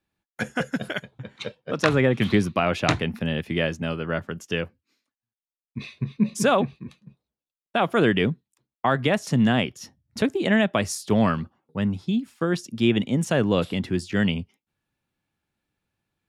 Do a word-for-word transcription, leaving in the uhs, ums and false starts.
Sometimes I get confused with BioShock Infinite, if you guys know the reference too. So, without further ado, our guest tonight took the internet by storm when he first gave an inside look into his journey